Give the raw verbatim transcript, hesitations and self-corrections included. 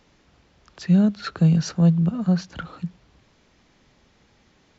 цыганская свадьба астрахань